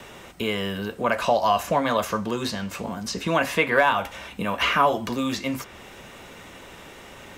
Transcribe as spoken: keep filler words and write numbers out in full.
is what I call a formula for blues influence. If you want to figure out, you know, how blues influence